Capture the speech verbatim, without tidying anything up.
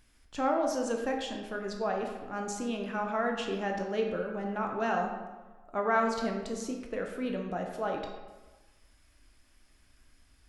Charles's affection for his wife, on seeing how hard she had to labor when not well, aroused him to seek their freedom by flight.